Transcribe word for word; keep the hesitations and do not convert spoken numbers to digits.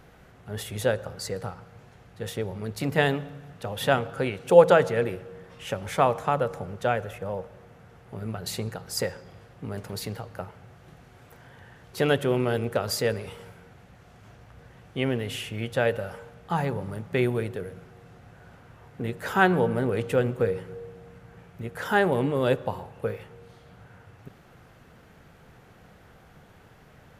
而实在感谢他。这是我们今天早上可以坐在这里享受他的同在的时候，我们满心感谢。我们同心祷告。亲爱的主，我们感谢你，因为你实在的爱我们卑微的人，你看我们为尊贵，你看我们为宝贵。